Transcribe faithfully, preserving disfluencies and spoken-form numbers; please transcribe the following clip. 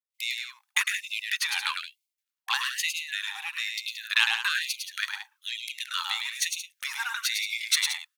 രണ്ടാഴ്ച മുമ്പേ വിതരണം ചെയ്യുകയും ചെയ്യും.